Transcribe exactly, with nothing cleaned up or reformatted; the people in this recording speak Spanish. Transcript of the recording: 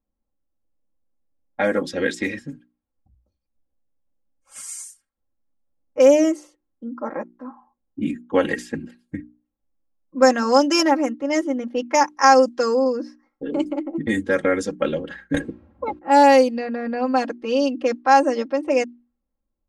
A ver, vamos a ver si es. Es incorrecto. ¿Y cuál es el? Bueno, bondi en Argentina significa autobús. Está rara esa palabra. Ay, no, no, no, Martín, ¿qué pasa? Yo pensé que